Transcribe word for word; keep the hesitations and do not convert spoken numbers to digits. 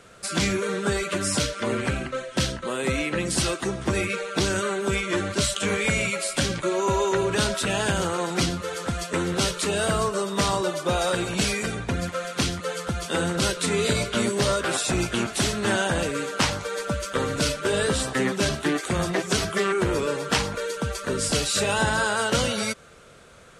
You make it supreme, my evening so complete when we hit the streets to go downtown. And I tell them all about you, and I take you out to shake it tonight. I'm the best thing that could come with a girl, 'cause I shine on you.